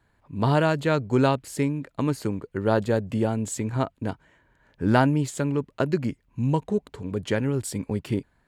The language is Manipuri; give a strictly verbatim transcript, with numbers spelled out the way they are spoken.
ꯃꯍꯥꯔꯥꯖꯥ ꯒꯨꯂꯥꯕ ꯁꯤꯡꯍ ꯑꯃꯁꯨꯡ ꯔꯥꯖꯥ ꯙꯤꯌꯥꯟ ꯁꯤꯡꯍꯅ ꯂꯥꯟꯃꯤ ꯁꯪꯂꯨꯞ ꯑꯗꯨꯒꯤ ꯃꯀꯣꯛ ꯊꯣꯡꯕ ꯖꯦꯅꯔꯦꯜꯁꯤꯡ ꯑꯣꯏꯈꯤ꯫